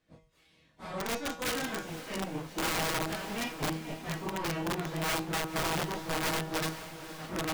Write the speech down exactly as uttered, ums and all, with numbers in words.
Por esas cosas los incendios, y la verdad es que como de algunos de nuestros trabajos